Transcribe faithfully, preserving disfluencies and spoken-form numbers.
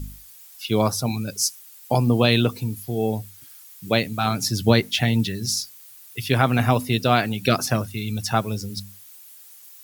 if you are someone that's on the way looking for weight imbalances, weight changes, if you're having a healthier diet and your gut's healthier, your metabolism's